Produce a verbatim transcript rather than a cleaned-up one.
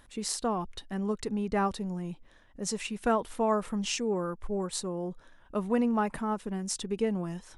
She stopped and looked at me doubtingly, as if she felt far from sure, poor soul, of winning my confidence to begin with.